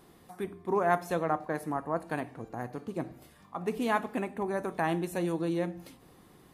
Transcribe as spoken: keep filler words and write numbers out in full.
Fit pro app से अगर आपका स्मार्ट वॉच कनेक्ट होता है तो ठीक है। अब देखिए यहाँ पे कनेक्ट हो गया तो टाइम भी सही हो गई है।